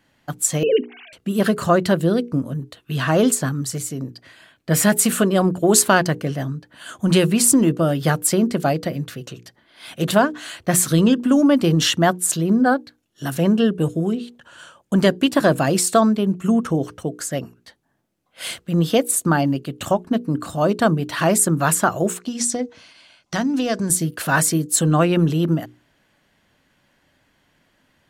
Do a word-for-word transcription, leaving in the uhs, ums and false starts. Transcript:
erzählt, wie ihre Kräuter wirken und wie heilsam sie sind. Das hat sie von ihrem Großvater gelernt und ihr Wissen über Jahrzehnte weiterentwickelt. Etwa, dass Ringelblume den Schmerz lindert, Lavendel beruhigt und der bittere Weißdorn den Bluthochdruck senkt. Wenn ich jetzt meine getrockneten Kräuter mit heißem Wasser aufgieße, dann werden sie quasi zu neuem Leben.